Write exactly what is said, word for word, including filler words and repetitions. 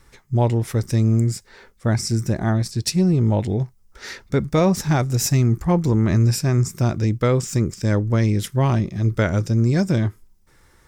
model for things versus the Aristotelian model, but both have the same problem in the sense that they both think their way is right and better than the other.